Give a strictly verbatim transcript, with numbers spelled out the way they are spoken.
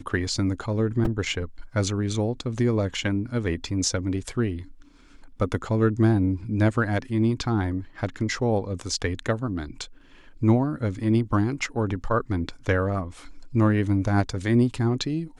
increase in the colored membership as a result of the election of eighteen seventy-three, but the colored men never at any time had control of the state government, nor of any branch or department thereof, nor even that of any county